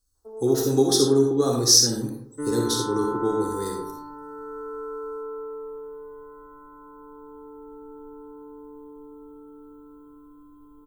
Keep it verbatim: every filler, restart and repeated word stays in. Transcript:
Obufumbo busobola okubaamu essanyu era busobola okuba obunywevu.